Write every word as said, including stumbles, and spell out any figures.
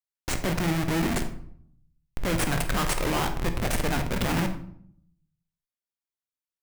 Adrenaline. Those must cost a lot to test it on vagina.